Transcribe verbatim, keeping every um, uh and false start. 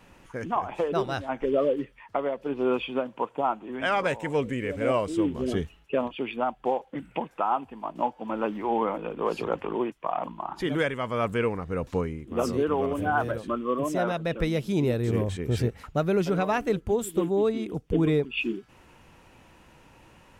No, eh, no ma... anche da lei aveva preso delle società importanti. Eh vabbè, che vuol dire però, insomma, sì. Che erano società un po' importanti, ma non come la Juve, dove ha giocato lui, il Parma. Sì, lui arrivava dal Verona, però poi... Dal sì, Verona, beh, ma il Verona... Insieme a Beppe Iachini arrivò. Sì, sì, sì. Ma ve lo giocavate il posto voi, oppure...